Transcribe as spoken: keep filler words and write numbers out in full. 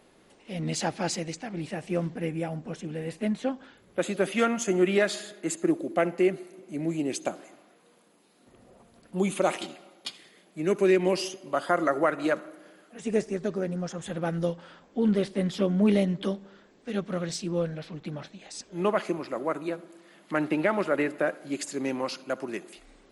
en esa fase de estabilización previa a un posible descenso. La situación, señorías, es preocupante y muy inestable, muy frágil, y no podemos bajar la guardia. Pero sí que es cierto que venimos observando un descenso muy lento, pero progresivo en los últimos días. No bajemos la guardia, mantengamos la alerta y extrememos la prudencia.